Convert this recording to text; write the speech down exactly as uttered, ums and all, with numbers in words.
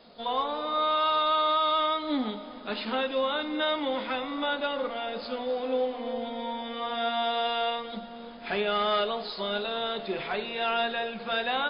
أشهد أن محمدا رسول الله. حي على الصلاة حي على الفلاح.